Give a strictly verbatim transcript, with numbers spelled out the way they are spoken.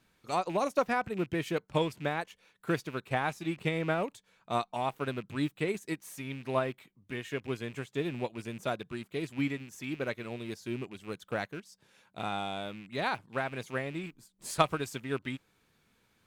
A lot of stuff happening with Bishop post-match. Christopher Cassidy came out, uh, offered him a briefcase. It seemed like Bishop was interested in what was inside the briefcase. We didn't see, but I can only assume it was Ritz crackers. Um, yeah, Ravenous Randy suffered a severe beat.